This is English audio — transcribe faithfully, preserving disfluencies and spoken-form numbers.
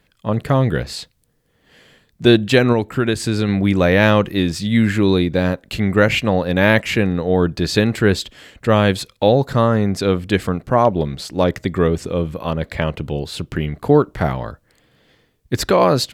on Congress. The general criticism we lay out is usually that congressional inaction or disinterest drives all kinds of different problems, like the growth of unaccountable Supreme Court power. It's caused